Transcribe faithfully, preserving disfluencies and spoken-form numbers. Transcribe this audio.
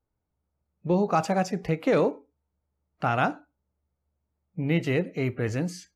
বহু কাছাকাছি থেকেও তারা নিজের এই প্রেজেন্স